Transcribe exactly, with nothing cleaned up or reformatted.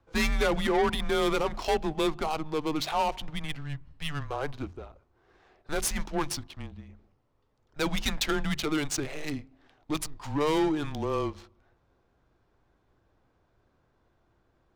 thing that we already know, that I'm called to love God and love others, how often do we need to re- be reminded of that? And that's the importance of community. That we can turn to each other and say, hey, let's grow in love.